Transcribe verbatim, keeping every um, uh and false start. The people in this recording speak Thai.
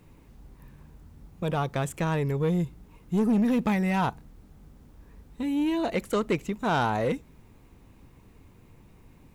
มาดากัสการ์เลยนะเว้ยเฮ้ยกูยังไม่เคยไปเลยอะเฮ้ยเอ็กโซติกชิบหาย